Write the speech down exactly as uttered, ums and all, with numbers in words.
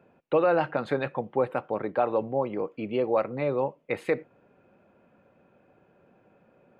Todas las canciones compuestas por Ricardo Mollo y Diego Arnedo, excepto